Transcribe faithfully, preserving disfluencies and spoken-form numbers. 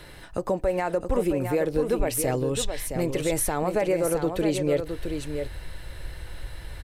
acompanhada por acompanhada vinho verde por de, vinho Barcelos. Verde de Barcelos. Na intervenção, a vereadora do Turismo